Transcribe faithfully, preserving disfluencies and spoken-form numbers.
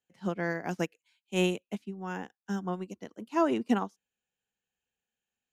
I told her, I was like, "Hey, if you want, um, when we get to Langkawi, we can also"